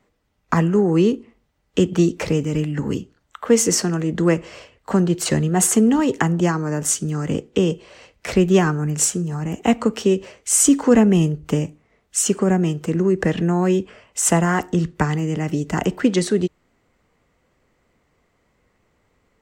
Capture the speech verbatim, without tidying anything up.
a Lui e di credere in Lui. Queste sono le due condizioni, ma se noi andiamo dal Signore e crediamo nel Signore, ecco che sicuramente, sicuramente Lui per noi sarà il pane della vita. E qui Gesù dice